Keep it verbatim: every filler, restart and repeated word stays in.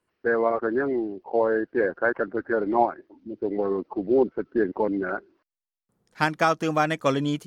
แต่ว่าก็ยังคอยแก้ไขกันเพื่อๆน้อยมันต้องว่าข้อมูลชัดเจนก่อนนะท่านกล่าวเตือนว่าในกรณี